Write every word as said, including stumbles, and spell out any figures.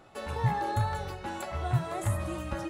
Pasti